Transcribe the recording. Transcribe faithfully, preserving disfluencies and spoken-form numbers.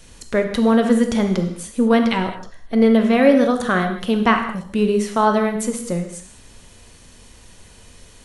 spoke to one of his attendants, who went out, and in a very little time came back with Beauty's father and sisters.